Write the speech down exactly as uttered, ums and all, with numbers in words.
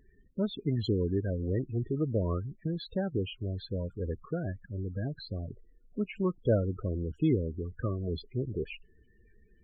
Thus exhorted, I went into the barn and established myself at a crack on the backside, which looked out upon the field where Tom was ambushed.